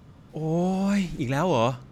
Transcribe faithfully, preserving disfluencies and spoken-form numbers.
โอ้ยอีกแล้วเหรอ